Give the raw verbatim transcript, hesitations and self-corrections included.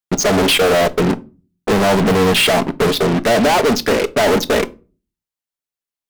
and someone showed up and, and all the bananas shot in person. That, that one's fake. That one's fake.